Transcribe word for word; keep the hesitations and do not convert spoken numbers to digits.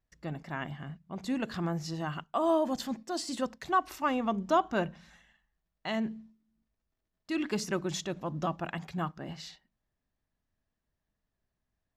te kunnen krijgen. Want natuurlijk gaan mensen zeggen, oh, wat fantastisch, wat knap van je, wat dapper. En natuurlijk is er ook een stuk wat dapper en knap is.